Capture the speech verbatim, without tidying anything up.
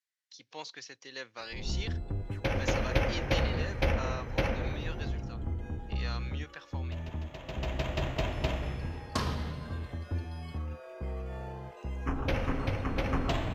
qui pense que cet élève va réussir, ben, ça va aider l'élève à avoir de meilleurs résultats et à mieux performer.